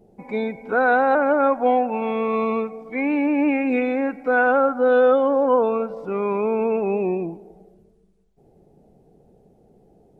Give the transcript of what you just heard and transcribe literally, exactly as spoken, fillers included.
كتاب فيه تدرسون